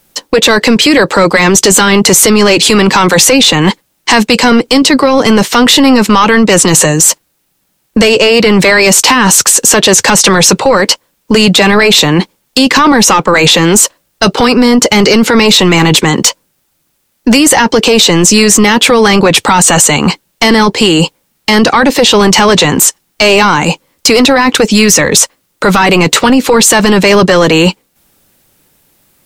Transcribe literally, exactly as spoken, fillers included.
which are computer programs designed to simulate human conversation, have become integral in the functioning of modern businesses. They aid in various tasks such as customer support, lead generation, e-commerce operations, appointment and information management. These applications use natural language processing, N L P, and artificial intelligence, A I, to interact with users, providing a twenty-four seven availability